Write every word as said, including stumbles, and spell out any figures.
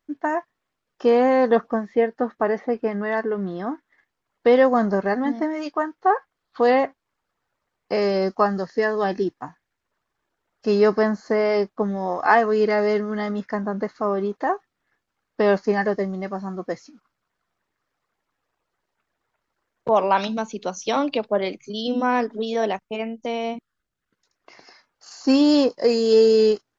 cuenta que los conciertos parece que no eran lo mío, pero cuando Mm. realmente me di cuenta fue eh, cuando fui a Dua Lipa, que yo pensé como, ay, voy a ir a ver una de mis cantantes favoritas, pero al final lo terminé pasando pésimo. Por la misma situación que por el clima, el ruido de la gente. Sí, y